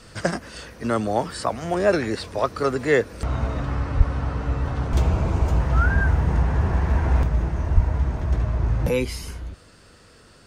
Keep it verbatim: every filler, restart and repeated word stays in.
என்னமோ செம்மையாக இருக்குது பார்க்குறதுக்கு.